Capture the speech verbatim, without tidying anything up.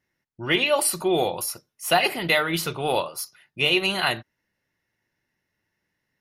Real schools, secondary schools, giving a